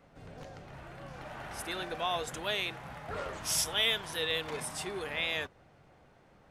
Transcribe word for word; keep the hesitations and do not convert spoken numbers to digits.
Stealing the ball is Dwayne. Slams it in with two hands.